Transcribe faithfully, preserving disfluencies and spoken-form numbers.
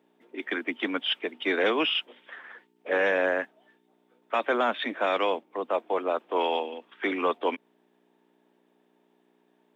η κριτική με τους Κερκυραίους. Ε, θα ήθελα να συγχαρώ πρώτα απ' όλα το φίλο το